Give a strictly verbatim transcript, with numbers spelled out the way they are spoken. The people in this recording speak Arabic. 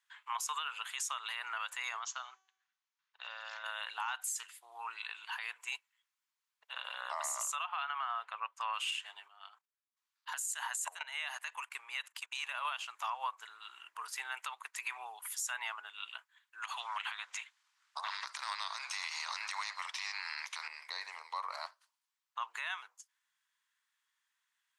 المصادر الرخيصة اللي هي النباتية مثلا، آه العدس، الفول، الحاجات دي. آه بس الصراحة أنا ما جربتهاش يعني، ما حس حسيت إن هي هتاكل كميات كبيرة أوي عشان تعوض البروتين اللي أنت ممكن تجيبه في ثانية من اللحوم والحاجات دي. عامة أنا عندي عندي واي بروتين كان جاي لي من بره. طب جامد.